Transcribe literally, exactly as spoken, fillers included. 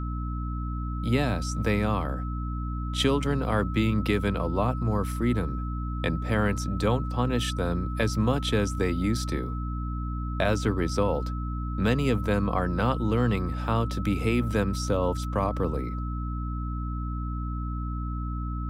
Yes, they are. Children are being given a lot more freedom, and parents don't punish them as much as they used to. As a result, many of them are not learning how to behave themselves properly.